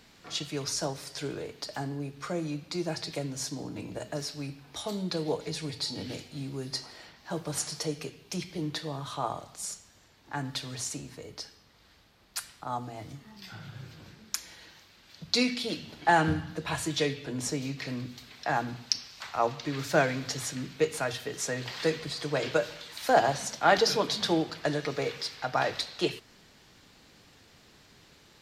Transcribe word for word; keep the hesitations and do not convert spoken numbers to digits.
of yourself through it, and we pray you do that again this morning, that as we ponder what is written in it, you would help us to take it deep into our hearts and to receive it. Amen. Do keep um, the passage open so you can, um, I'll be referring to some bits out of it, so don't put it away. But first, I just want to talk a little bit about gifts.